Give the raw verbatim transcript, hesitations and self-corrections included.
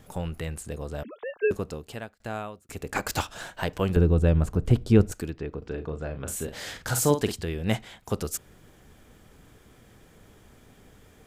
コンテンツでございます。ということをキャラクターをつけて書くと、はい、ポイントでございます。これ敵を作るということでございます。仮想敵というね、ことをつ